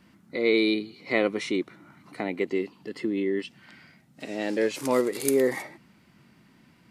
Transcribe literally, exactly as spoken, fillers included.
a head of a sheep. Kind of get the, the two ears. And there's more of it here.